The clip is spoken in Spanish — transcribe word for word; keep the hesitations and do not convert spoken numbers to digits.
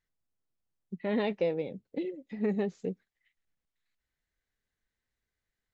Qué bien. Sí.